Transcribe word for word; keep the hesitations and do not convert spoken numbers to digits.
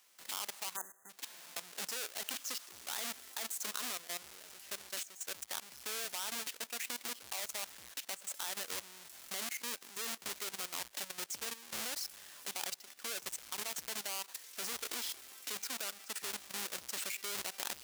gerade vorhanden. Und so ergibt sich ein, eins zum anderen irgendwie. Also ich finde, das ist jetzt gar nicht so wahnsinnig unterschiedlich, außer dass es eine eben Menschen sind, mit denen man auch kommunizieren muss. Und bei Architektur ist es andersrum, da versuche ich den Zugang zu finden und zu verstehen, dass der